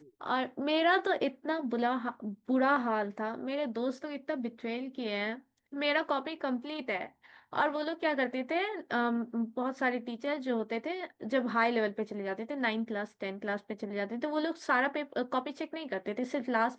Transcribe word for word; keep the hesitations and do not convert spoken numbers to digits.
और मेरा तो इतना बुरा हा बुरा हाल था, मेरे दोस्त लोग इतना बिट्रेल किए हैं। मेरा कॉपी कंप्लीट है और वो लोग क्या करते थे, अम, बहुत सारे टीचर जो होते थे, जब हाई लेवल पे चले जाते थे, नाइन क्लास टेन क्लास पे चले जाते थे, तो वो लोग सारा पेपर कॉपी चेक नहीं करते थे, सिर्फ लास्ट